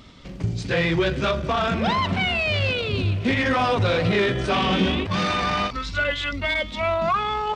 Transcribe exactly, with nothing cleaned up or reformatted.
Stay with the fun. Whee! Hear all the hits on station that's on.